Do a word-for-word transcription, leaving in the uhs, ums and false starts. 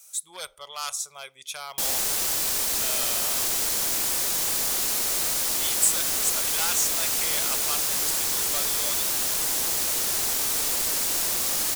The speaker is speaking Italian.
due per l'Arsenal, diciamo, Leeds, questa di l'Arsenal che ha fatto questi due sbaglioni